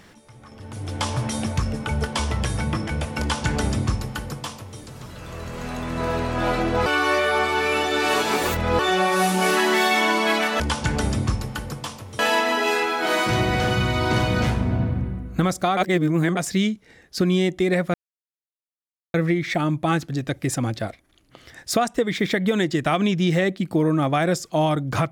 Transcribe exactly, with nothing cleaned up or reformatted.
नमस्कार, आगे विभू हेमाश्री। सुनिए तेरह फरवरी शाम पाँच बजे तक के समाचार। स्वास्थ्य विशेषज्ञों ने चेतावनी दी है कि कोरोना वायरस और घातक